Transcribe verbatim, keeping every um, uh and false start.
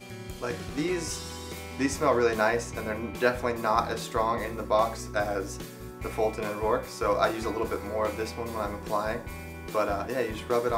Like these, these smell really nice, and they're definitely not as strong in the box as the Fulton and Roark, so I use a little bit more of this one when I'm applying. But uh, yeah, you just rub it